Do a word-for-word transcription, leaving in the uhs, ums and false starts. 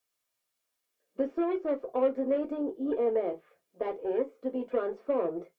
The source of alternating E M F, that is, to be transformed,